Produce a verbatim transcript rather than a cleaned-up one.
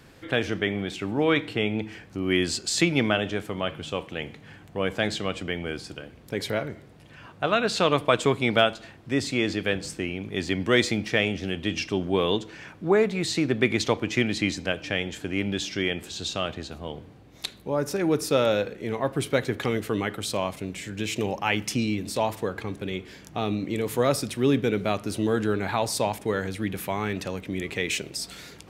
Pleasure being with Mister Roy King, who is Senior Manager for Microsoft Lync. Roy, thanks so much for being with us today. Thanks for having me. I'd like to start off by talking about this year's event's theme is embracing change in a digital world. Where do you see the biggest opportunities in that change for the industry and for society as a whole? Well, I'd say what's uh, you know, our perspective coming from Microsoft and traditional I T and software company. Um, you know, for us, it's really been about this merger and how software has redefined telecommunications.